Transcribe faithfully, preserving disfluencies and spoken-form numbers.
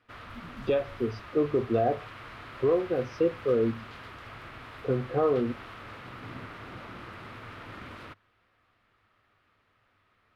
Justice Hugo Black wrote a separate, concurrent